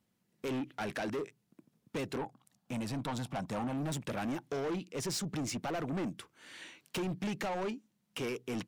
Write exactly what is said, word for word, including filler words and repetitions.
el alcalde Petro en ese entonces plantea una línea subterránea. Hoy ese es su principal argumento. ¿Qué implica hoy? Que el